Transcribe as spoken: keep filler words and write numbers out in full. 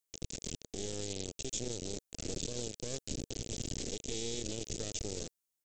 We are in the kitchen at McFarland Park, aka Mount Trashmore.